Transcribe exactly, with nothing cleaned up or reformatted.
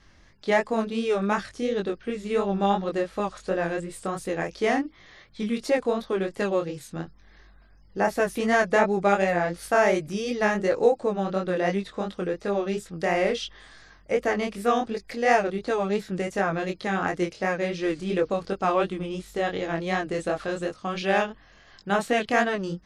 qui a conduit au martyre de plusieurs membres des forces de la résistance irakienne qui luttaient contre le terrorisme. L'assassinat d'Abu Bakr al-Saedi, l'un des hauts commandants de la lutte contre le terrorisme Daesh, est un exemple clair du terrorisme d'État américain, a déclaré jeudi le porte-parole du ministère iranien des Affaires étrangères, Nasser Kanani.